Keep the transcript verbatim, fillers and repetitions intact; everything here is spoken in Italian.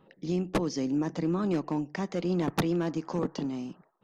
Gli impose il matrimonio con Caterina I di Courtenay.